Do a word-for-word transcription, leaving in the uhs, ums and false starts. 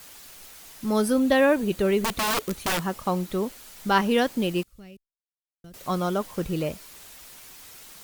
মজুমদাৰৰ ভিতৰি ভিতৰি উঠি অহা খংটো বাহিৰত নেদেখুৱাই অনলক সুধিলে